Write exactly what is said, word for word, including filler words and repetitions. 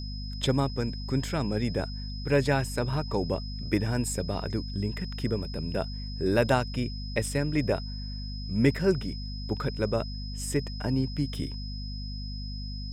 ꯆꯃꯥꯄꯟ ꯀꯨꯟꯊ꯭ꯔꯥ ꯃꯔꯤꯗ ꯄ꯭ꯔꯖꯥ ꯁꯚꯥ ꯀꯧꯕ ꯕꯤꯙꯥꯟ ꯁꯚꯥ ꯑꯗꯨ ꯂꯤꯡꯈꯠꯈꯤꯕ ꯃꯇꯝꯗ ꯂꯗꯥꯈꯀꯤ ꯑꯦꯁꯦꯝꯕ꯭ꯂꯤꯗ ꯃꯤꯈꯜꯒꯤ ꯄꯨꯈꯠꯂꯕ ꯁꯤꯠ ꯑꯅꯤ ꯄꯤꯈꯤ꯫